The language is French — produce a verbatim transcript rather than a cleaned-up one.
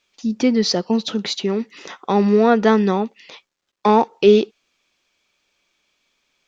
de sa construction en moins d'un an en et